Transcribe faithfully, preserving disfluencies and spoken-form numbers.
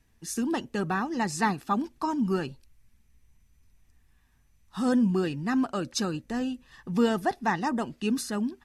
Sứ mệnh tờ báo là giải phóng con người. Hơn mười năm ở trời Tây, vừa vất vả lao động kiếm sống,